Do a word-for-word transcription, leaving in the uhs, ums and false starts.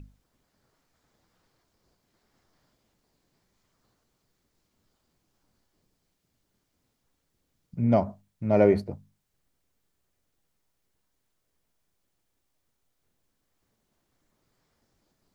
No, no la he visto.